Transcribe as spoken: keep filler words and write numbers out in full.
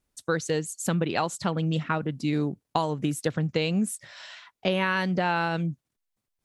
versus somebody else telling me how to do all of these different things. And, um,